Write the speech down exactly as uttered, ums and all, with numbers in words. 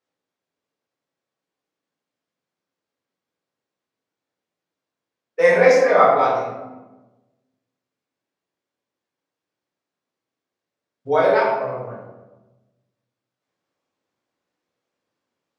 Terrestre o acuático. Vuela o no vuela.